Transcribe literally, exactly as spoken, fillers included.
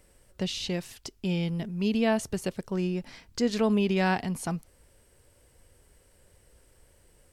the shift in media, specifically digital media, and some